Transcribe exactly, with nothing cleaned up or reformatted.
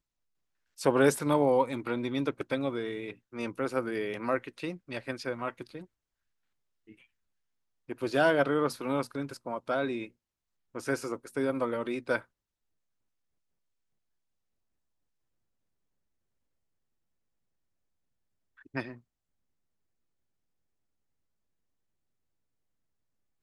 sobre este nuevo emprendimiento que tengo de mi empresa de marketing, mi agencia de marketing. Y, y pues ya agarré los primeros clientes como tal y pues eso es lo que estoy dándole ahorita.